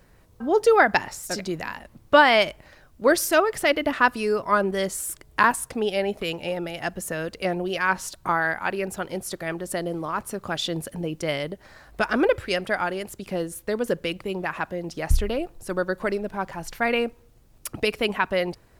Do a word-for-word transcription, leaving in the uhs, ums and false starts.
We'll do our best okay. to do that. But we're so excited to have you on this Ask Me Anything A M A episode. And we asked our audience on Instagram to send in lots of questions, and they did. But I'm going to preempt our audience because there was a big thing that happened yesterday. So we're recording the podcast Friday. Big thing happened